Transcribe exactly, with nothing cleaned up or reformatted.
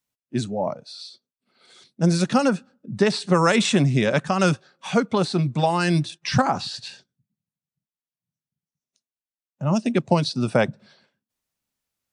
is wise. And there's a kind of desperation here, a kind of hopeless and blind trust. And I think it points to the fact